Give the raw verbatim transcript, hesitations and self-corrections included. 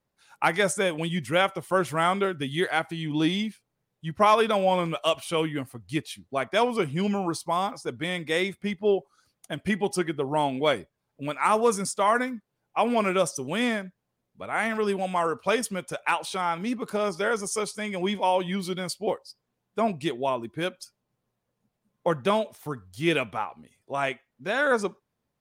I guess that when you draft the first rounder the year after you leave, you probably don't want them to upshow you and forget you. Like, that was a human response that Ben gave people, and people took it the wrong way. When I wasn't starting, I wanted us to win, but I didn't really want my replacement to outshine me, because there's a such thing, and we've all used it in sports. Don't get Wally pipped, or don't forget about me. Like, there is a